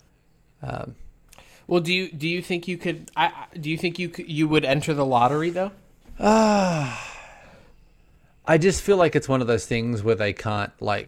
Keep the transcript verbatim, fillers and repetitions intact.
Um, well, do you do you think you could? I, do you think you could, you would enter the lottery though? Ah, uh, I just feel like it's one of those things where they can't like